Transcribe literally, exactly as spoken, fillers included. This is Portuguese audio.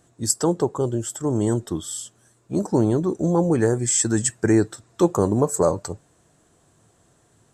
estão tocando instrumentos, incluindo uma mulher vestida de preto tocando uma flauta.